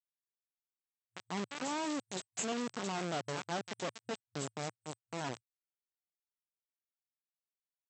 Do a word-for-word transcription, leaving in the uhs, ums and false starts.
I'm trying to explain to my mother how to get pictures off the phone.